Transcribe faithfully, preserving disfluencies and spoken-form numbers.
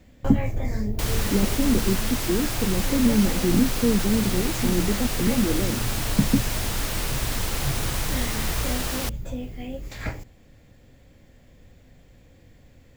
La tombe est située sur la commune de Lucé-Gendré, dans le département de l'Aisne.